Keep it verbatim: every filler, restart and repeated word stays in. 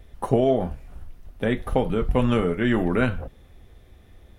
K. De kodde på Nøre Jorde.